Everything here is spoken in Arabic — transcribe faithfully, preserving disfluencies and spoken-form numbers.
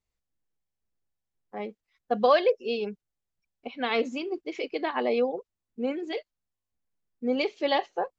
أي. طب بقولك ايه، احنا عايزين نتفق كده على يوم ننزل نلف لفة